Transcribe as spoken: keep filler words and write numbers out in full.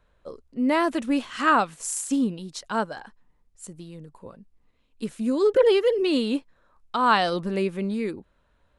"Now that we have seen each other," said the unicorn, "if you'll believe in me, I'll believe in you."